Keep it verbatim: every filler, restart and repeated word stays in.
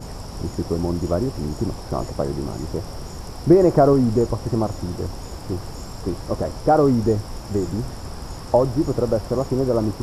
Visto i tuoi mondi variopinti, ma c'è un altro paio di maniche. Bene, caro Ide, posso chiamarti Ide? Sì, sì, ok. Caro Ide, vedi? Oggi potrebbe essere la fine dell'amicizia